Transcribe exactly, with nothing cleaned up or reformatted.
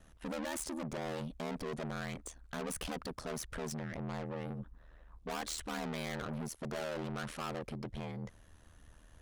For the rest of the day and through the night, I was kept a close prisoner in my room, watched by a man on whose fidelity my father could depend.